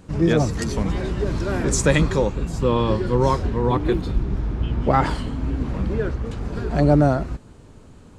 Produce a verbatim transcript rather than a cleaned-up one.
This yes, one. this one. It's the Henkel. It's the the, rock, the rocket. Wow. I'm gonna